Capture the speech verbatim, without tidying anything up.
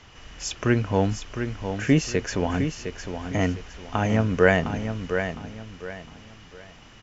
Spring Home, Spring Home three six one, and I Am Brand. I Am Brand.